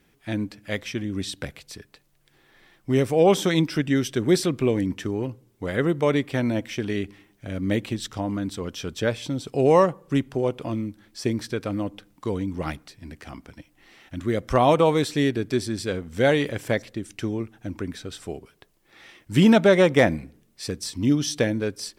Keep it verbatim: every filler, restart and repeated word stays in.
and actually respects it. We have also introduced a whistleblowing tool where everybody can actually uh, make his comments or suggestions or report on things that are not going right in the company. And we are proud, obviously, that this is a very effective tool and brings us forward. Wienerberger again sets new standards